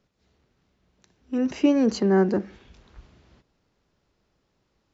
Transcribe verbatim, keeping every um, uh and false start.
инфинити надо